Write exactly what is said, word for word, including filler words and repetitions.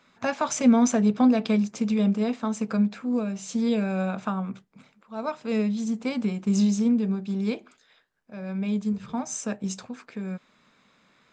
Pas forcément, ça dépend de la qualité du M D F, hein. C'est comme tout, euh, si, euh, enfin, pour avoir fait- visité des, des usines de mobilier euh, made in France, il se trouve que